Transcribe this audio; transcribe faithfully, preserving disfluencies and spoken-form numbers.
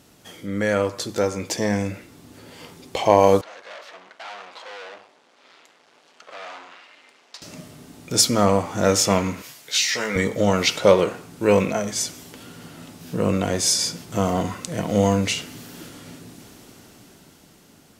Male two thousand ten Pog I got from Alan Cole. Um, the smell has some extremely orange color, real nice, real nice um, and orange.